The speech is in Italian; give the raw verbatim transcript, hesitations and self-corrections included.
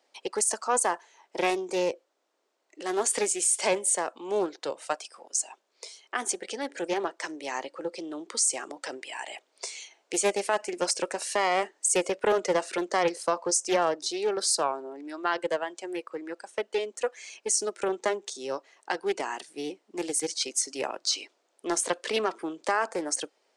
e questa cosa rende la nostra esistenza molto faticosa, anzi perché noi proviamo a cambiare quello che non possiamo cambiare. Vi siete fatti il vostro caffè? Siete pronti ad affrontare il focus di oggi? Io lo sono, il mio mug davanti a me con il mio caffè dentro e sono pronta anch'io a guidarvi nell'esercizio di oggi. Nostra prima puntata, il nostro